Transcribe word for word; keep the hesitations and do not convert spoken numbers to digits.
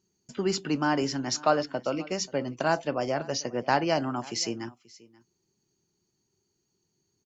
Estudis primaris en escoles catòliques per entrar a treballar de secretària en una oficina.